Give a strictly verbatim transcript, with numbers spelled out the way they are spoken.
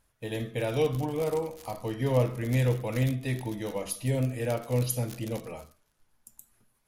El emperador búlgaro apoyó al primer oponente, cuyo bastión era Constantinopla.